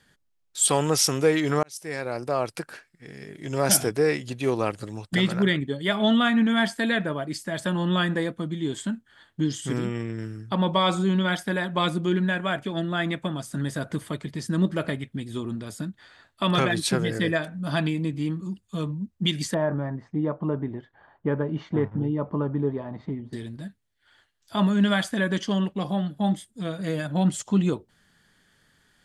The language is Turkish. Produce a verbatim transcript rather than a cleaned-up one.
Sonrasında üniversiteye herhalde artık e, Ha, üniversitede gidiyorlardır muhtemelen. mecburen gidiyor. Ya online üniversiteler de var. İstersen online da yapabiliyorsun. Bir sürü. Hmm, Ama bazı üniversiteler, bazı bölümler var ki online yapamazsın. Mesela tıp fakültesinde mutlaka gitmek zorundasın. Ama tabii belki tabii evet. mesela hani ne diyeyim e, bilgisayar mühendisliği yapılabilir ya da Hı işletme hı. yapılabilir yani şey üzerinde. Ama üniversitelerde çoğunlukla home home e, e, homeschool yok.